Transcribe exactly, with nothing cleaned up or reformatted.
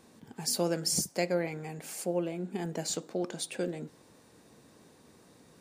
I saw them staggering and falling and their supporters turning.